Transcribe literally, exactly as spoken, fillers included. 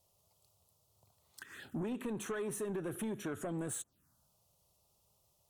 We can trace into the future from this